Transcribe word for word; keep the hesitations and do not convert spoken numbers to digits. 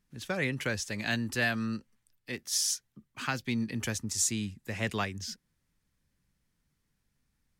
It's very interesting, and um, it's has been interesting to see the headlines